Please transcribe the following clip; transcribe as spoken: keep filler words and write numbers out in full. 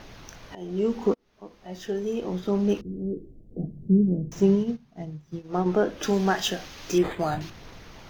And you could actually also make it that he was singing and he mumbled too much, uh, this one.